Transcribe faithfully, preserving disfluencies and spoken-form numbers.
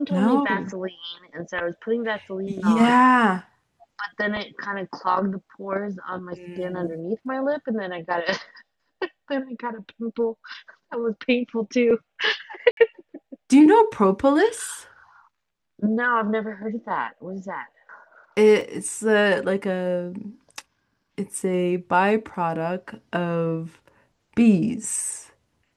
told no. me Vaseline, and so I was putting Vaseline on. Yeah. But then it kind of clogged the pores on my skin mm. underneath my lip, and then I got a then I got a pimple. That was painful too. Do you know propolis? No, I've never heard of that. What is that? It's uh, like a it's a byproduct of bees.